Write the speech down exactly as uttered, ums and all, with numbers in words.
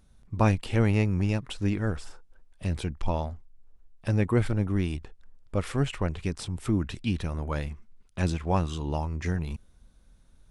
"By carrying me up to the earth," answered Paul, and the Griffin agreed, but first went to get some food to eat on the way, as it was a long journey.